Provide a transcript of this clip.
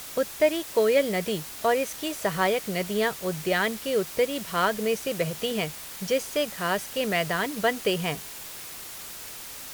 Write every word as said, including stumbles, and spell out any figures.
उत्तरी कोयल नदी और इसकी सहायक नदियाँ उद्यान के उत्तरी भाग में से बहती हैं, जिससे घास के मैदान बनते हैं।